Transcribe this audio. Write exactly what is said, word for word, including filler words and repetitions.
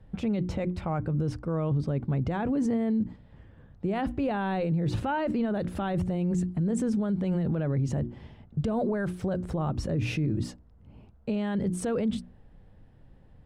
watching a TikTok of this girl who's like, my dad was in the F B I, and here's five, you know, that five things, and this is one thing that, whatever, he said, don't wear flip-flops as shoes. And it's so interesting.